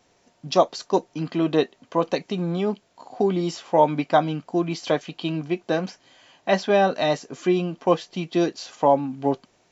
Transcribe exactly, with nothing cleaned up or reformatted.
job scope included protecting new coolies from becoming coolie trafficking victims as well as freeing prostitutes from brothels